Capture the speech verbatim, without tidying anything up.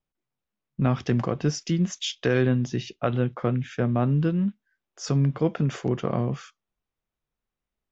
Nach dem Gottesdienst stellen sich alle Konfirmanden zum Gruppenfoto auf.